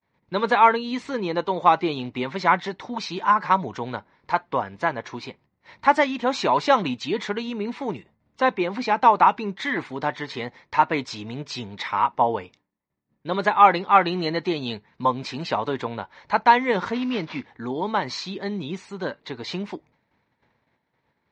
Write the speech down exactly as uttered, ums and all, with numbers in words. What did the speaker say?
那么在二零一四年的动画电影《蝙蝠侠之突袭阿卡姆》中呢，他短暂的出现，他在一条小巷里劫持了一名妇女，在蝙蝠侠到达并制服他之前，他被几名警察包围。那么在二零二零年的电影《猛禽小队》中呢，他担任黑面具罗曼·西恩尼斯的这个心腹。